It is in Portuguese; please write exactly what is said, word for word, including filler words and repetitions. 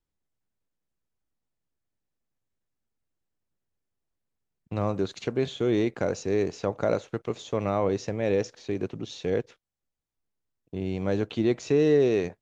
Não, Deus que te abençoe aí, cara. Você, você é um cara super profissional aí, você merece que isso aí dê tudo certo. E, mas eu queria que você